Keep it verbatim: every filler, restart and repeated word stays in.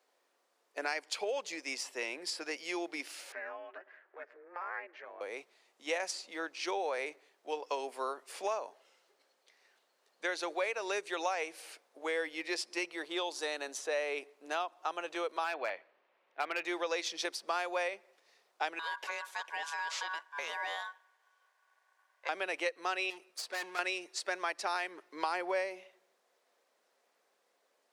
And I have told you these things so that you will be filled with my joy. Yes, your joy will overflow. There's a way to live your life where you just dig your heels in and say, no, I'm going to do it my way. I'm going to do relationships my way. I'm going to I'm going to get money, spend money, spend my time my way.